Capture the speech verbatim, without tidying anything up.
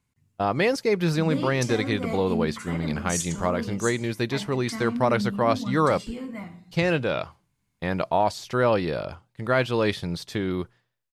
Uh, Manscaped is the only brand dedicated to below-the-waist grooming and hygiene products, and great news, they just released their products across Europe, Canada, and Australia. Congratulations to